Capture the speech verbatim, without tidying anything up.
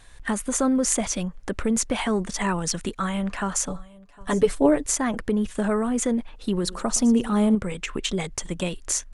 As the sun was setting, the prince beheld the towers of the Iron Castle, and before it sank beneath the horizon, he was crossing the iron bridge which led to the gates.